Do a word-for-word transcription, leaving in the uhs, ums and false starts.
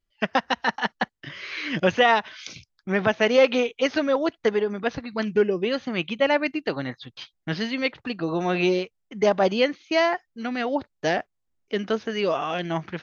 O sea, me pasaría que eso me gusta, pero me pasa que cuando lo veo se me quita el apetito con el sushi. No sé si me explico, como que de apariencia no me gusta, entonces digo, ay, no,